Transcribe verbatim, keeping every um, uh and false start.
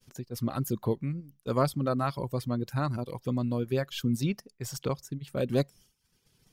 sich das mal anzugucken. Da weiß man danach auch, was man getan hat. Auch wenn man Neuwerk schon sieht, ist es doch ziemlich weit weg.